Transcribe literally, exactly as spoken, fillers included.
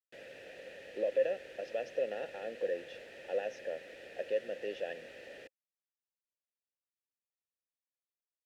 L'òpera es va estrenar a Anchorage, Alaska, aquest mateix any.